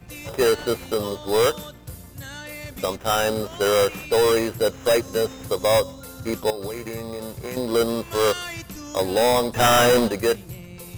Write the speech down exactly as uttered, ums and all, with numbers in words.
Care systems work. Sometimes there are stories that frighten us about people waiting in England for a long time to get